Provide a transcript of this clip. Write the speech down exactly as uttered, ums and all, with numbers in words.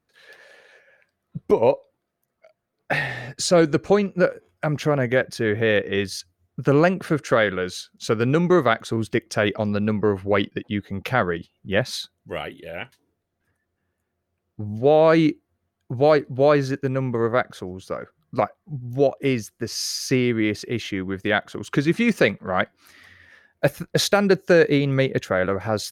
But so the point that I'm trying to get to here is the length of trailers. So the number of axles dictate on the number of weight that you can carry. Yes. Right. Yeah. Why? Why? Why is it the number of axles though? Like, what is the serious issue with the axles? Because if you think, right, a, th- a standard thirteen meter trailer has